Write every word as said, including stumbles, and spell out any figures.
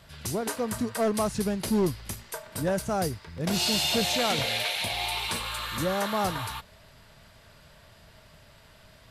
Welcome to all Massive and Cool. Yes, I. Émission spéciale. Yeah, man.